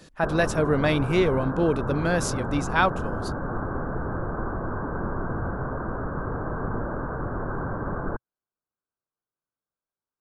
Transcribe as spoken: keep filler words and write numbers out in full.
had let her remain here on board at the mercy of these outlaws.